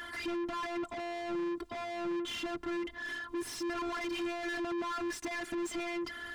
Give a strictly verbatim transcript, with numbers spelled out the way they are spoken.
Carried by an old, old shepherd, with snow white hair and a long staff in his hand.